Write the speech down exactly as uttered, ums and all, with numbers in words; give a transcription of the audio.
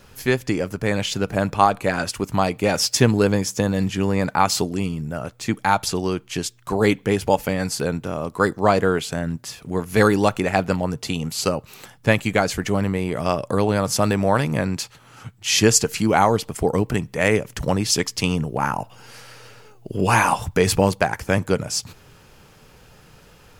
fifty of the Banish to the Pen podcast with my guests, Tim Livingston and Julian Asselin, uh, two absolute just great baseball fans and uh, great writers, and we're very lucky to have them on the team. So thank you guys for joining me uh, early on a Sunday morning and just a few hours before opening day of twenty sixteen. Wow. Wow. Baseball's back. Thank goodness.